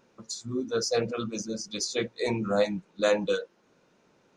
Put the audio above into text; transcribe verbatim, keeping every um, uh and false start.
through the central business district in Rhinelander.